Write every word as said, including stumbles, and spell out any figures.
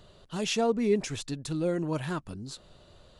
I shall be interested to learn what happens.